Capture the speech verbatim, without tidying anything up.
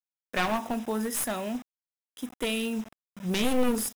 para uma composição que tem menos